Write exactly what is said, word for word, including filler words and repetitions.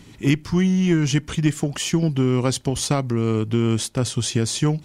Et puis, euh, j'ai pris des fonctions de responsable de cette association